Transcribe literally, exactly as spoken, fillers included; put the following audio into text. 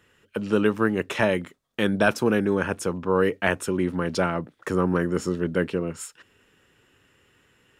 delivering a keg. And that's when I knew I had to break, I had to leave my job because I'm like, this is ridiculous.